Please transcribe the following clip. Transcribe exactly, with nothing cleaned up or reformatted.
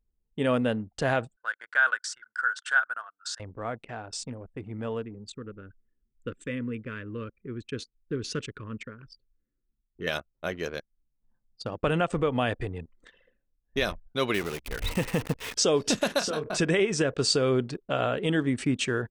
You know, and then to have like a guy like Steven Curtis Chapman on the same broadcast, you know, with the humility and sort of the, the Family Guy look, it was just, there was such a contrast. Yeah, I get it. So, but enough about my opinion. Yeah, nobody really cares. so, t- so today's episode, uh, interview feature,